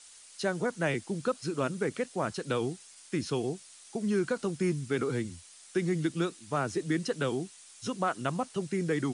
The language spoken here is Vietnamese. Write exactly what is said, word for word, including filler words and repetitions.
Trang web này cung cấp dự đoán về kết quả trận đấu, tỷ số, cũng như các thông tin về đội hình, tình hình lực lượng và diễn biến trận đấu, giúp bạn nắm bắt thông tin đầy đủ.